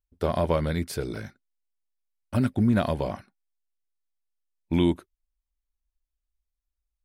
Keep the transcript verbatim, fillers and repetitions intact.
ottaa avaimen itselleen. Anna kun minä avaan. Luke.